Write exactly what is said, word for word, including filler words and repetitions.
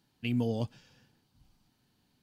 anymore.